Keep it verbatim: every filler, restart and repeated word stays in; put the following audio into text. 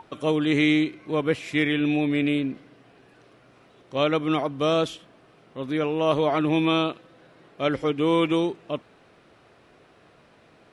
قوله وبشر المؤمنين. قال ابن عباس رضي الله عنهما: الحدود